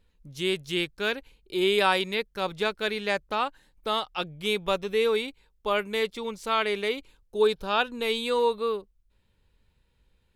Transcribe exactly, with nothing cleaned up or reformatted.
जे जेकर एआई ने कब्जा करी लैता तां अग्गें बधदे होई पढ़ने च हून साढ़े लेई कोई थाह्‌र नेईं होग।